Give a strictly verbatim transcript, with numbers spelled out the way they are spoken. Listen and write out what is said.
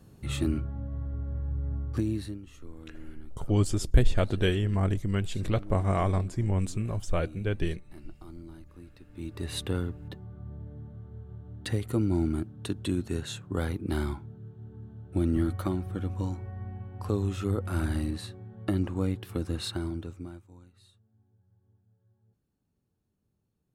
Großes Pech hatte der ehemalige Mönchengladbacher Allan Simonsen auf Seiten der Dänen. Take a moment to do this right now. When you're comfortable, close your eyes and wait for the sound of my voice.